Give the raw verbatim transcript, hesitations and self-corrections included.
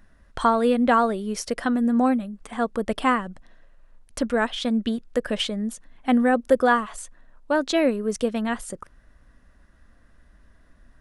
Polly and Dolly used to come in the morning to help with the cab, to brush and beat the cushions and rub the glass, while Jerry was giving us a